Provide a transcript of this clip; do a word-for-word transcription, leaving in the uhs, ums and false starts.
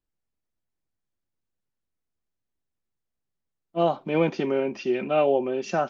啊，没问题，没问题。那我们下